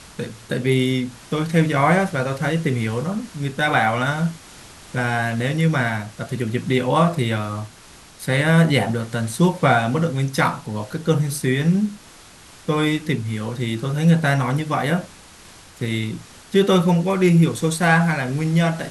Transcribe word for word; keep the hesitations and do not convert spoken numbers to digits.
tại, tại vì tôi theo dõi á, và tôi thấy tìm hiểu nó người ta bảo là là nếu như mà tập thể dục nhịp điệu á, thì ờ, sẽ giảm được tần suất và mức độ nghiêm trọng của các cơn hen suyễn. Tôi tìm hiểu thì tôi thấy người ta nói như vậy á, thì chứ tôi không có đi hiểu sâu xa hay là nguyên nhân tại